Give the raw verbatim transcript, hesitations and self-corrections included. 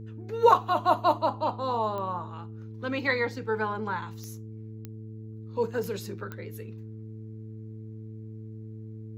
Whoa! Let me hear your supervillain laughs. Oh, those are super crazy.